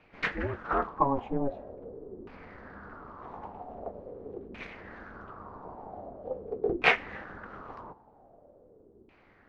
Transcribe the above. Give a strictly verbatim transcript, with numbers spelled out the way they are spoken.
Получилось.